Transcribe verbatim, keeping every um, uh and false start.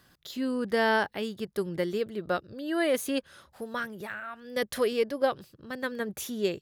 ꯀ꯭ꯌꯨꯗ ꯑꯩꯒꯤ ꯇꯨꯡꯗ ꯂꯦꯞꯂꯤꯕ ꯃꯤꯑꯣꯏ ꯑꯁꯤ ꯍꯨꯃꯥꯡ ꯌꯥꯝꯅ ꯊꯣꯛꯏ ꯑꯗꯨꯒ ꯃꯅꯝ ꯅꯝꯊꯤꯌꯦ꯫